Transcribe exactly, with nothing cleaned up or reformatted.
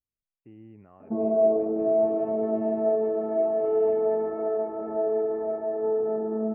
Sí, no, definitivamente, la verdad es que em,